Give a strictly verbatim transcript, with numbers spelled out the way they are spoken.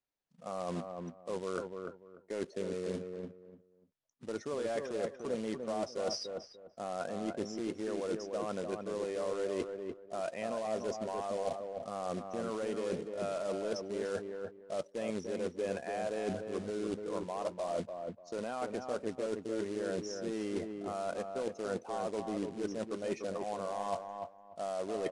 um, um, over, over GoToMe. But it's really actually a pretty neat process, uh, and you can see here what it's done is it's really already uh, analyzed this model, um, generated uh, a list here of things that have been added, removed, or modified. So now I can start to go through here and see uh, and filter and toggle these, this information on or off uh, really